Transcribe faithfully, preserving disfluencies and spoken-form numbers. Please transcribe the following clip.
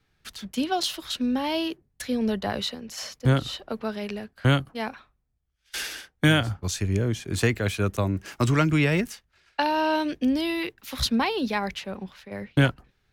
Die was volgens mij driehonderdduizend. Dus ja. ook wel redelijk. Ja. ja. ja. Dat is wel serieus. Zeker als je dat dan... Want hoe lang doe jij het? Um, nu volgens mij een jaartje ongeveer. Ja. ja.